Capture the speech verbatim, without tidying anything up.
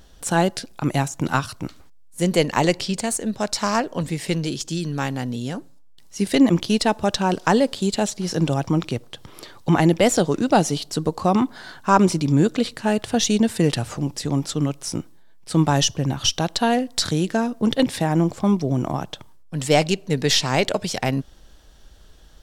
Zeit am ersten achten Sind denn alle Kitas im Portal und wie finde ich die in meiner Nähe? Sie finden im Kita-Portal alle Kitas, die es in Dortmund gibt. Um eine bessere Übersicht zu bekommen, haben Sie die Möglichkeit, verschiedene Filterfunktionen zu nutzen. Zum Beispiel nach Stadtteil, Träger und Entfernung vom Wohnort. Und wer gibt mir Bescheid, ob ich einen